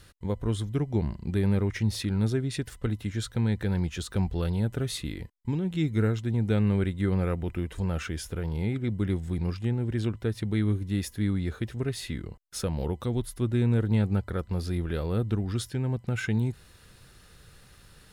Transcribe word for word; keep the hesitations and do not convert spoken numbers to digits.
Вопрос в другом. ДНР очень сильно зависит в политическом и экономическом плане от России. Многие граждане данного региона работают в нашей стране или были вынуждены в результате боевых действий уехать в Россию. Само руководство ДНР неоднократно заявляло о дружественном отношении